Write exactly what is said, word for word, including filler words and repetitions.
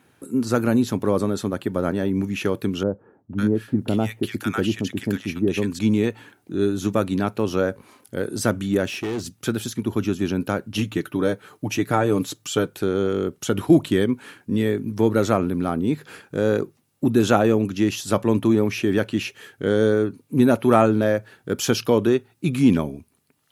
Za granicą prowadzone są takie badania i mówi się o tym, że ginie kilkanaście czy kilkadziesiąt tysięcy zwierząt, ginie z uwagi na to, że zabija się. Przede wszystkim tu chodzi o zwierzęta dzikie, które uciekając przed, przed hukiem, niewyobrażalnym dla nich, uderzają gdzieś, zaplątują się w jakieś nienaturalne przeszkody i giną.